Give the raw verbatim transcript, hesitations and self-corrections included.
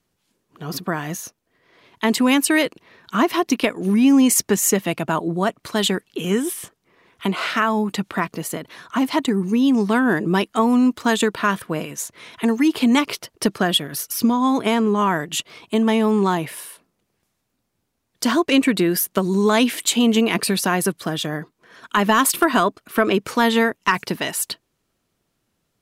No surprise. And to answer it, I've had to get really specific about what pleasure is and how to practice it. I've had to relearn my own pleasure pathways and reconnect to pleasures, small and large, in my own life. To help introduce the life-changing exercise of pleasure, I've asked for help from a pleasure activist.